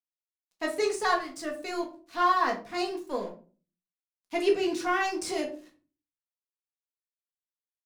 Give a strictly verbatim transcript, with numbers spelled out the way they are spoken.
Have things started to feel hard, painful? Have you been trying to